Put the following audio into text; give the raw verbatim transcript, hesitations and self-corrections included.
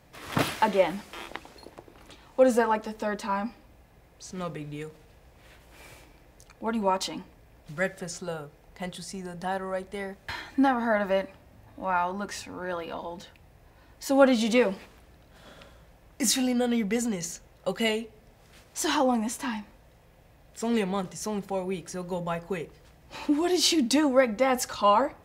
Again. What is that, like the third time? It's no big deal. What are you watching? Breakfast Club. Can't you see the title right there? Never heard of it. Wow, it looks really old. So what did you do? It's really none of your business, okay? So how long this time? It's only a month. It's only four weeks. It'll go by quick. What did you do? Wreck Dad's car?